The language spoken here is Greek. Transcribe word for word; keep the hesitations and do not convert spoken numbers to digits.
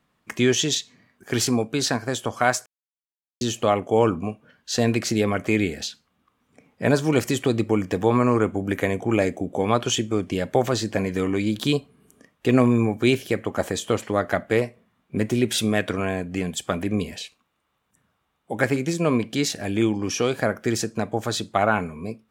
δικτύωσης χρησιμοποίησαν χθες το hashtag στο αλκοόλ μου σε ένδειξη διαμαρτυρίας. Ένας βουλευτής του αντιπολιτευόμενου Ρεπουμπλικανικού Λαϊκού Κόμματος είπε ότι η απόφαση ήταν ιδεολογική και νομιμοποιήθηκε από το καθεστώς του ΑΚΠ με τη λήψη μέτρων εναντίον της πανδημίας. Ο καθηγητής νομικής Αλίου Λουσόη χαρακτήρισε την απόφαση παράνομη